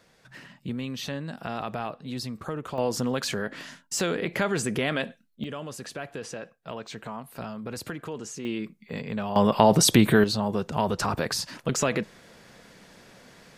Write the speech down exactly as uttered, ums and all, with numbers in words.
You mentioned uh, about using protocols in Elixir. So it covers the gamut. You'd almost expect this at ElixirConf, um, but it's pretty cool to see, you know, all the, all the speakers and all the all the topics. Looks like it